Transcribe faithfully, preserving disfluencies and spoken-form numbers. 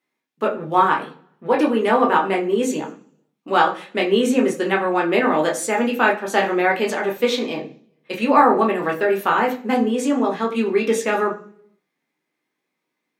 But why? What do we know about magnesium? Well, magnesium is the number one mineral that seventy-five percent of Americans are deficient in. If you are a woman over thirty-five, magnesium will help you rediscover